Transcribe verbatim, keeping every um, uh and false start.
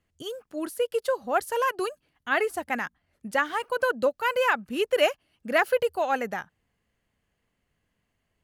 ᱤᱧ ᱯᱩᱲᱥᱤ ᱠᱤᱪᱷᱩ ᱦᱚᱲ ᱥᱟᱞᱟᱜ ᱫᱩᱧ ᱟᱹᱲᱤᱥ ᱟᱠᱟᱱᱟ ᱡᱟᱦᱟᱸᱭ ᱠᱚᱫᱚ ᱫᱳᱠᱟᱱ ᱨᱮᱭᱟᱜ ᱵᱷᱤᱛ ᱨᱮ ᱜᱨᱟᱯᱷᱤᱴᱤ ᱠᱚ ᱚᱞ ᱮᱫᱟ ᱾